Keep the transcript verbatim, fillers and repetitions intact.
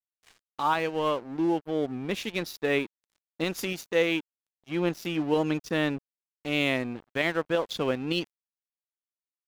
Iowa, Louisville, Michigan State, N C State, U N C, Wilmington, and Vanderbilt. So a neat